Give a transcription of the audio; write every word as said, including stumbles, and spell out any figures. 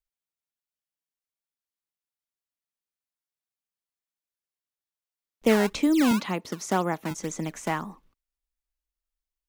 There are two main types of cell references in Excel.